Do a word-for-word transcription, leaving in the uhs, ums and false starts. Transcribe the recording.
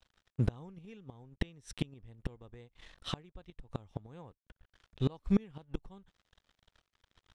downhill mountain scheme ইভেণ্টৰ বাবে শাৰী পাতি থকাৰ সময়ত লক্ষ্মীৰ হাত দুখন